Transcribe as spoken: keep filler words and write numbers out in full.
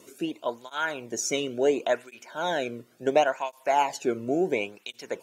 feet align the same way every time, no matter how fast you're moving into the